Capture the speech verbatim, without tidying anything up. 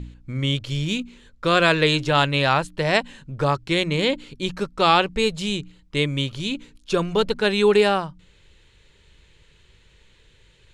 मिगी घरा लेई जाने आस्तै गाह्‌कै ने इक कार भेजी ते मिगी चंभत करी ओड़ेआ।